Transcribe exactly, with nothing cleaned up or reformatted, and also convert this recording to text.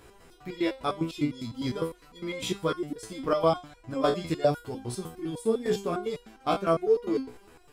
при обучении гидов, имеющих водительские права на водителей автобусов, при условии, что они отработают